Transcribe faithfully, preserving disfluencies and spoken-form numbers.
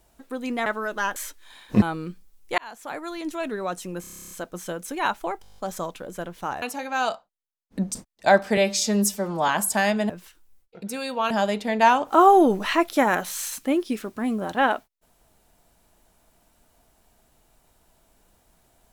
really never that. Um, yeah, so I really enjoyed rewatching this episode. So yeah, four plus ultras out of five. I want to talk about our predictions from last time, and do we want how they turned out? Oh, heck yes. Thank you for bringing that up.